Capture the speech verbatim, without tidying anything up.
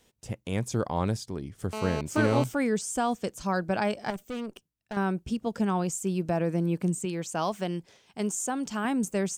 to answer honestly for friends. For, you know? Well, for yourself, it's hard, but I, I think um, people can always see you better than you can see yourself. And, and sometimes there's